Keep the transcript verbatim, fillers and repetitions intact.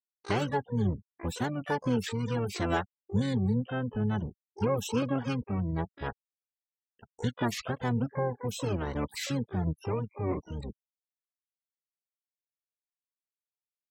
大学院、補佐務課程修了者は、にい任官となる、要制度変更になった。以下し方無候補生はろくしゅうかん教育を受ける。